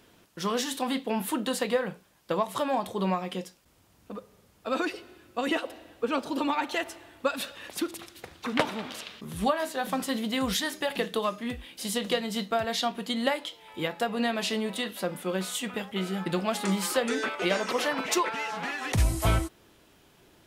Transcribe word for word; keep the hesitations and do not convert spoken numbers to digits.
J'aurais juste envie, pour me foutre de sa gueule, d'avoir vraiment un trou dans ma raquette. Ah bah, ah bah oui, bah regarde, bah j'ai un trou dans ma raquette. Bah, comment? Voilà, c'est la fin de cette vidéo, j'espère qu'elle t'aura plu. Si c'est le cas, n'hésite pas à lâcher un petit like et à t'abonner à ma chaîne YouTube, ça me ferait super plaisir. Et donc moi je te dis salut et à la prochaine, ciao.